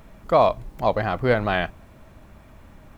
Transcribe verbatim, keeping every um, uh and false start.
ก็ออกไปหาเพื่อนมา